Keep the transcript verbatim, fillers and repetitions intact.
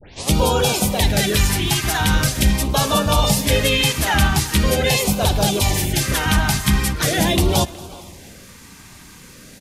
Por esta callecita, vámonos viejita, por esta callecita.